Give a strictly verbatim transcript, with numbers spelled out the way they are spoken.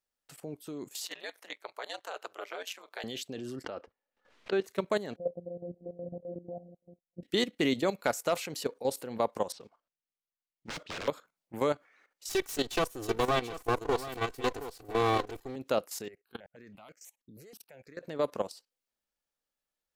функцию в селекторе компонента, отображающего конечный результат, то есть компонент. Теперь перейдем к оставшимся острым вопросам. Во-первых, в секции часто задаваемых вопросов и ответов в документации к Redux есть конкретный вопрос.